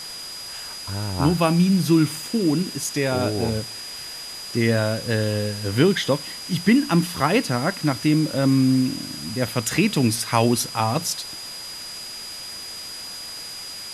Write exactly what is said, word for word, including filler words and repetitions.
Ah. Novaminsulfon ist der, oh. äh, der äh, Wirkstoff. Ich bin am Freitag, nachdem ähm, der Vertretungshausarzt